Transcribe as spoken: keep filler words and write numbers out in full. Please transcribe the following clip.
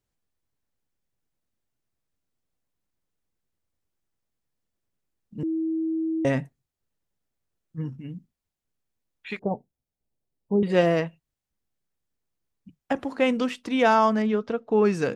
É. Uhum. Ficam. Pois é. É porque é industrial, né? E outra coisa,